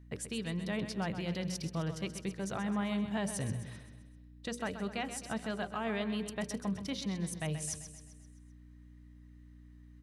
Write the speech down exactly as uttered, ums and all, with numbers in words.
like Stephen, don't like the identity politics because I am my own person. Just like your guest, I feel that Ira needs better competition in the space.